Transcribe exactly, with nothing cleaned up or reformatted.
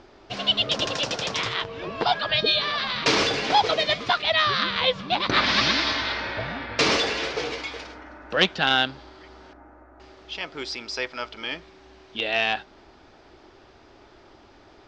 Poke him in the eye! Poke him in the fucking eyes! Break time. Shampoo seems safe enough to me. Yeah.